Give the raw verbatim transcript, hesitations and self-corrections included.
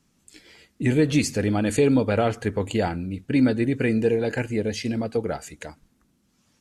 Il regista rimane fermo per altri pochi anni prima di riprendere la carriera cinematografica.